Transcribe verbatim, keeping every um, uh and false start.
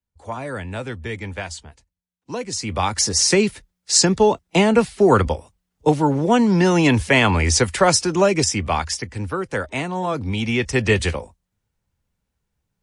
Require another big investment. LegacyBox is safe, simple, and affordable. Over one million families have trusted LegacyBox to convert their analog media to digital.